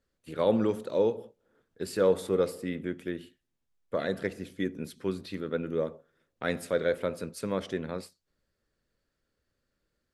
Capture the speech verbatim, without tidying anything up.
Die Raumluft auch. Ist ja auch so, dass die wirklich beeinträchtigt wird ins Positive, wenn du da ein, zwei, drei Pflanzen im Zimmer stehen hast.